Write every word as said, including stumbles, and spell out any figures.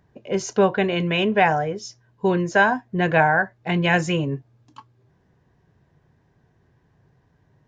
is spoken in main valleys, Hunza, Nagar, and Yazin.